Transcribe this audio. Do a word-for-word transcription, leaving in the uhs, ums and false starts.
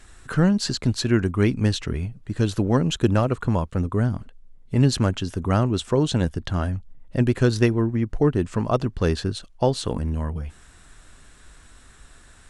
Occurrence is considered a great mystery because the worms could not have come up from the ground, inasmuch as the ground was frozen at the time, and because they were reported from other places also in Norway.